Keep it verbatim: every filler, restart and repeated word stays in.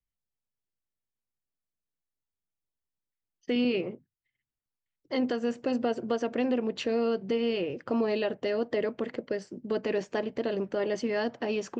Sí, entonces pues vas, vas a aprender mucho de como del arte de Botero porque pues Botero está literal en toda la ciudad, hay